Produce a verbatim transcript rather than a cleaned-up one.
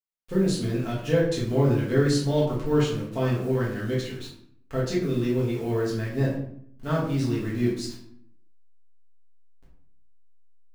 Furnacemen object to more than a very small proportion of fine ore in their mixtures, particularly when the ore is magnetic, not easily reduced.